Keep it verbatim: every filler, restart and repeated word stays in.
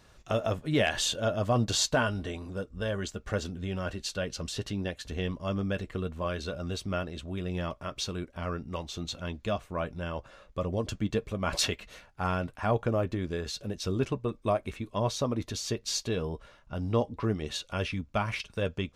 of yes, of understanding that there is the President of the United States. I'm sitting next to him. I'm a medical advisor, and this man is wheeling out absolute arrant nonsense and guff right now. But I want to be diplomatic, and how can I do this? And it's a little bit like if you ask somebody to sit still and not grimace as you bashed their big